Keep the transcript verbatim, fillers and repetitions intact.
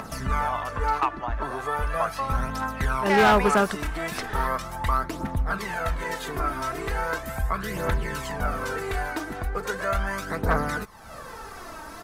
on the top line of the park. Elia was out of